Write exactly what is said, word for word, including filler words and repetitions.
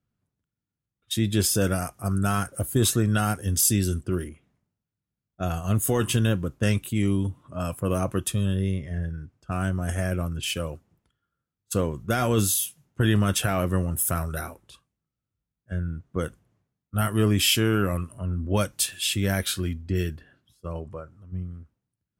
She just said, I'm not officially not in season three. Uh, unfortunate, but thank you uh, for the opportunity and time I had on the show. So that was pretty much how everyone found out. And, but not really sure on, on what she actually did. So, but I mean,